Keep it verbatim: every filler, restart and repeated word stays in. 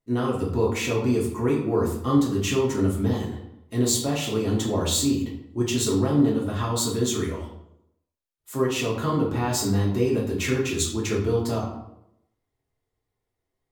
None of the book shall be of great worth unto the children of men, and especially unto our seed, which is a remnant of the house of Israel. For it shall come to pass in that day that the churches which are built up